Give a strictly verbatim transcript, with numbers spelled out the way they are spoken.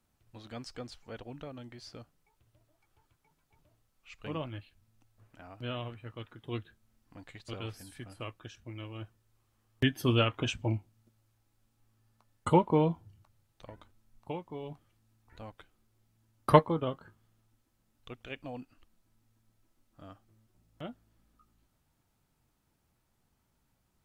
Muss ganz, ganz weit runter und dann gehst du springen. Oder auch nicht. Ja, ja habe ich ja gerade gedrückt. Man kriegt es auf jeden Fall. Ist viel zu abgesprungen dabei. Viel zu sehr abgesprungen. Coco. Dog. Coco. Dog. Coco Dog. Drück direkt nach unten. Ja. Hä?